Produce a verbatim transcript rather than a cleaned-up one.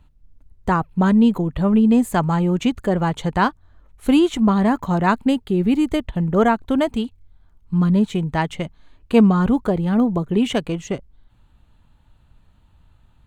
તાપમાનની ગોઠવણીને સમાયોજિત કરવા છતાં ફ્રિજ મારા ખોરાકને કેવી રીતે ઠંડો રાખતું નથી, મને ચિંતા છે કે મારું કરિયાણું બગડી શકે છે.